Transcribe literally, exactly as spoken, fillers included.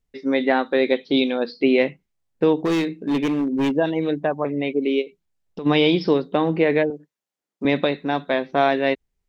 इसमें जहाँ पर एक अच्छी यूनिवर्सिटी है, तो कोई लेकिन वीजा नहीं मिलता पढ़ने के लिए। तो मैं यही सोचता हूँ कि अगर मेरे पास इतना पैसा आ जाए,